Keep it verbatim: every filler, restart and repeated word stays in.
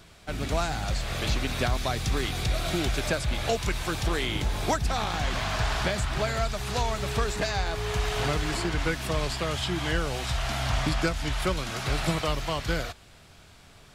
Out of the glass. Michigan down by three. Cool, Teteski open for three. We're tied. Best player on the floor in the first half. Whenever you see the big fella start shooting arrows, he's definitely feeling it. There's no doubt about that.